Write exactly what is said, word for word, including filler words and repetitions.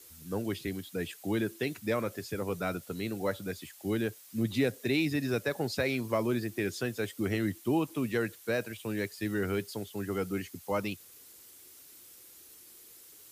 não gostei muito da escolha. Tank Dell na terceira rodada também, não gosto dessa escolha. No dia três, eles até conseguem valores interessantes. Acho que o Henry Toto, o Jared Patterson e o Xavier Hudson são jogadores que podem